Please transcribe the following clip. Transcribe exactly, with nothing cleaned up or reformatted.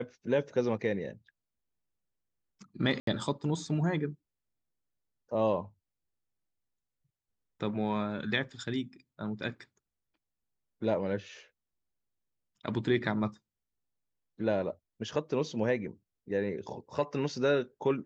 لعب في كذا مكان يعني. ما يعني خط نص مهاجم. اه طب ما هو لعب في الخليج انا متأكد. لا معلش. ابو تريكة عامة. لا لا مش خط نص مهاجم، يعني خ- خط النص ده كل